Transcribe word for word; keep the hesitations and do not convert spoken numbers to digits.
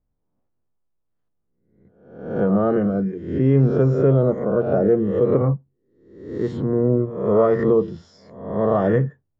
تمام يا معلم. في مسلسل أنا اتفرجت عليه من فترة اسمه وايت لوتس، مر عليك؟